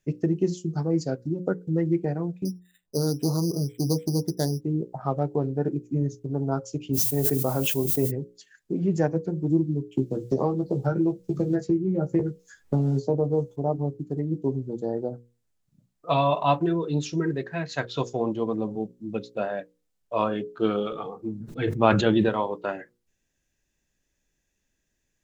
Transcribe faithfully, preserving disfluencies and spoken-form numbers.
एक तरीके से शुद्ध हवा ही जाती है। बट मैं ये कह रहा हूँ कि अ, जो हम सुबह सुबह के टाइम पे हवा को अंदर इस इस- मतलब नाक से खींचते हैं फिर बाहर छोड़ते हैं, तो ये ज्यादातर बुजुर्ग लोग क्यों करते हैं? और मतलब हर लोग को करना चाहिए या फिर अ, सब अगर थोड़ा बहुत ही करेंगे तो भी हो जाएगा? आ, आपने वो इंस्ट्रूमेंट देखा है, सैक्सोफोन, जो मतलब वो बजता है, आ, एक आ, एक बाजा की तरह होता है।